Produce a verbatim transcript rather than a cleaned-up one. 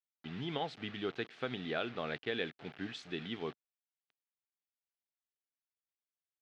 une immense bibliothèque familiale dans laquelle elle compulse des livres